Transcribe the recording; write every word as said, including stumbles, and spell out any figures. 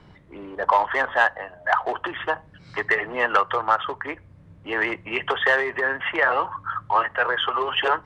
y la confianza en la justicia que tenía el doctor Mazzucchi, y, y esto se ha evidenciado con esta resolución